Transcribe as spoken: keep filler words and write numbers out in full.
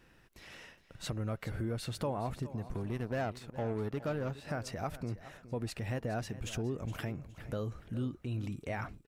Som du nok kan høre, så står afsnittene på lidt af hvert, og det gør det også her til aften, hvor vi skal have deres episode omkring, hvad lyd egentlig er.